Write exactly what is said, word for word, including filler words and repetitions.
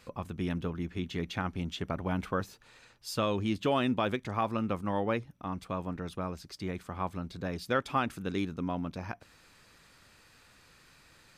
of the B M W P G A Championship at Wentworth. So he's joined by Viktor Hovland of Norway on twelve under as well, a sixty-eight for Hovland today. So they're tied for the lead at the moment.